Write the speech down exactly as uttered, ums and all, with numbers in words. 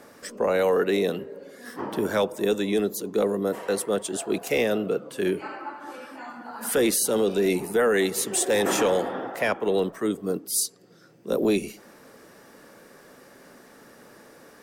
priority and to help the other units of government as much as we can, but to face some of the very substantial capital improvements that we